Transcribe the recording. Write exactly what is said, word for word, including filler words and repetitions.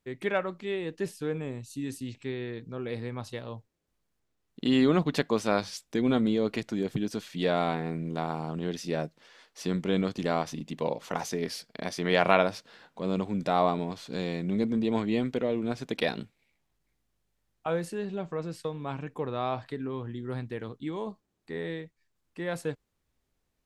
Eh, qué raro que te suene si decís que no lees demasiado. Y uno escucha cosas. Tengo un amigo que estudió filosofía en la universidad. Siempre nos tiraba así, tipo frases así medio raras cuando nos juntábamos. Eh, nunca entendíamos bien, pero algunas se te quedan. A veces las frases son más recordadas que los libros enteros. ¿Y vos qué, qué haces?